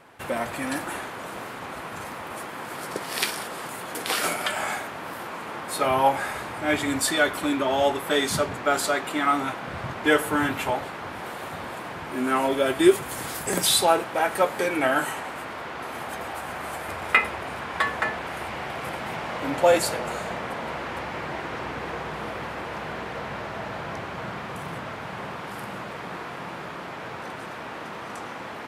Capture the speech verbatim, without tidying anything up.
back in it. So as you can see, I cleaned all the face up the best I can on the differential. And now all we gotta do is slide it back up in there and place it.